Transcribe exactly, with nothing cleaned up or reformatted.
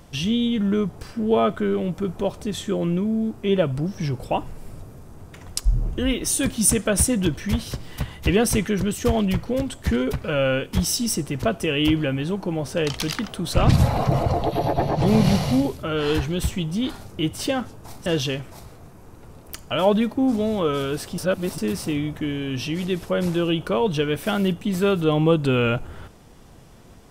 le poids qu'on peut porter sur nous et la bouffe, je crois. Et ce qui s'est passé depuis, eh bien, c'est que je me suis rendu compte que euh, ici, c'était pas terrible. La maison commençait à être petite, tout ça. Donc, du coup, euh, je me suis dit, et tiens, j'ai. Alors, du coup, bon, euh, ce qui s'est passé, c'est que j'ai eu des problèmes de record. J'avais fait un épisode en mode... Euh,